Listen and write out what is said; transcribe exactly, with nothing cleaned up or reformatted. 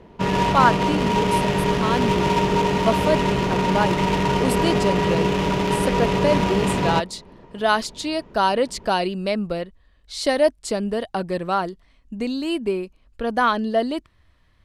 ਭਾਰਤੀ ਲੋਕ ਸੰਸਥਾਨ ਦੇ ਵਫਦ ਦੀ ਅਗਵਾਈ ਉਸਦੇ ਜਨਰਲ ਸਕੱਤਰ ਦੇਸਰਾਜ, ਰਾਸ਼ਟਰੀ ਕਾਰਜਕਾਰੀ ਮੈਂਬਰ ਸ਼ਰਤ ਚੰਦਰ ਅਗਰਵਾਲ, ਦਿੱਲੀ ਦੇ ਪ੍ਰਧਾਨ ਲਲਿਤ